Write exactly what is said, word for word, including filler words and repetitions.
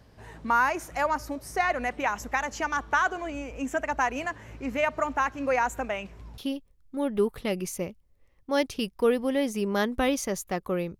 Mas é um assunto sério, né, Piastri? O cara tinha matado no, em Santa Catarina e veio aprontar aqui em Goiás também. কি মোৰ দুখ লাগিছে। মই ঠিক কৰিবলৈ যিমান পাৰি চেষ্টা কৰিম।